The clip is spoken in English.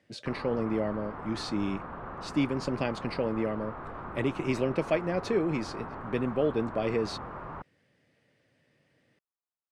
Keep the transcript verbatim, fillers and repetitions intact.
is controlling the armor. You see Steven sometimes controlling the armor. And he, he's learned to fight now, too. He's been emboldened by his